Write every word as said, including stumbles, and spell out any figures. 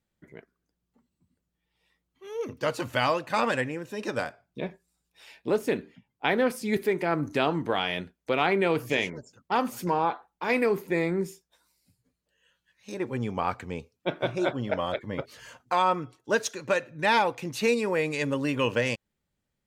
Hmm, that's a valid comment. I didn't even think of that. Yeah. Listen, I know you think I'm dumb, Brian, but I know things. I'm smart. I know things. I hate it when you mock me. I hate when you mock me. Um, let's go, but now continuing in the legal vein.